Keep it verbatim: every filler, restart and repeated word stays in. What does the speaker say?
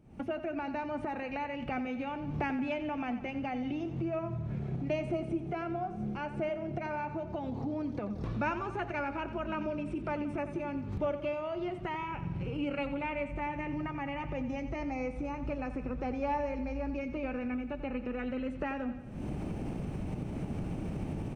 Nosotros mandamos a arreglar el camellón, también lo mantengan limpio. Necesitamos hacer un trabajo conjunto. Vamos a trabajar por la municipalización, porque hoy está irregular, está de alguna manera pendiente, me decían que la Secretaría del Medio Ambiente y Ordenamiento Territorial del Estado.